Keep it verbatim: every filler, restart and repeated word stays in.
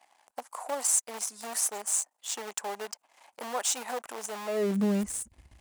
"Of course it is useless," she retorted, in what she hoped was a low voice.